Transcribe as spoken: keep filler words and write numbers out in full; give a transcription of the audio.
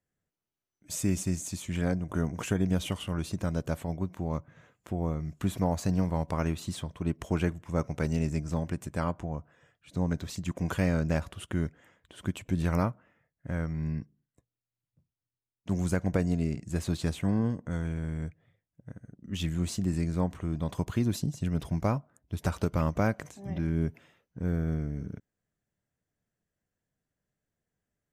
ces, ces, ces sujets-là. Donc, euh, je suis allé bien sûr sur le site hein, Data for Good pour pour euh, plus me renseigner. On va en parler aussi sur tous les projets que vous pouvez accompagner, les exemples, et cetera. Pour euh, justement mettre aussi du concret euh, derrière tout ce que tout ce que tu peux dire là. Euh, donc, vous accompagnez les associations. Euh, euh, j'ai vu aussi des exemples d'entreprises aussi, si je me trompe pas, de start-up à impact, ouais. de euh,